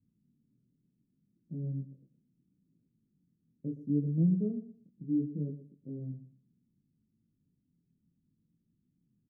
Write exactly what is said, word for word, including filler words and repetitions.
And as you remember, we have uh,